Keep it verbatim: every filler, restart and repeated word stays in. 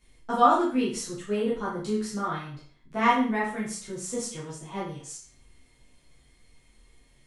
Of all the griefs which weighed upon the Duke's mind, that in reference to his sister was the heaviest.